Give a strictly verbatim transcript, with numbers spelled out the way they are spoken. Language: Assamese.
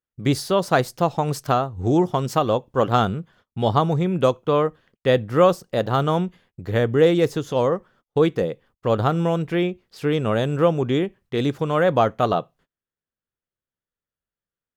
বিশ্ব স্বাস্থ্য সংস্থা হুৰ সঞ্চালক প্ৰধান মহামহিম ড০ টেড্ৰছ এধানম ঘেব্ৰেয়েছুছৰ সৈতে প্ৰধানমন্ত্ৰী শ্ৰী নৰেন্দ্ৰ মোদীৰ টেলিফোনৰে বাৰ্তালাপ